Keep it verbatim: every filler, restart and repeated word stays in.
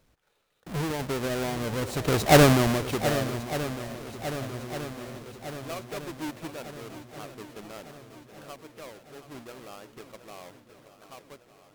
He won't be there long if that's the case. I don't know much about it. I don't know. I don't know. I don't know. I don't know. เราจะไปดูที่นั่นเลยถ้าเป็นเช่นนั้นข้าพเจ้าพวกผู้ยังหลายเกี่ยวกับเราข้าพ